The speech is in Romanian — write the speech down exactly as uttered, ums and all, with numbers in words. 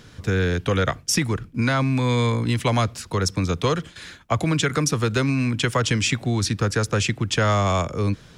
te tolera. Sigur, ne-am uh, inflamat corespunzător. Acum încercăm să vedem ce facem și cu situația asta și cu cea în